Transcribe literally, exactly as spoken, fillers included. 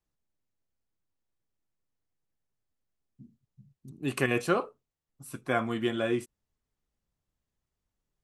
Y que de hecho se te da muy bien la edición.